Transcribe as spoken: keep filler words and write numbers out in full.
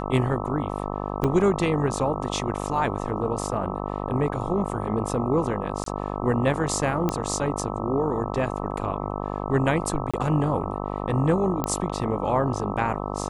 In her grief, the widow dame resolved that she would fly with her little son and make a home for him in some wilderness, where never sounds or sights of war or death would come, where nights would be unknown, and no one would speak to him of arms and battles.